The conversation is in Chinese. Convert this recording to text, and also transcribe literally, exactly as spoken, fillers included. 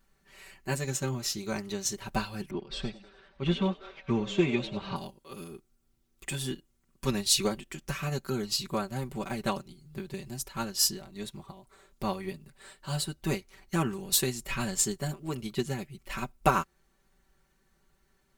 那这个生活习惯就是他爸会裸睡，我就说裸睡有什么好？呃，就是不能习惯，就就他的个人习惯，他也不会爱到你，对不对？那是他的事啊，你有什么好抱怨的？他说对，要裸睡是他的事，但问题就在于他爸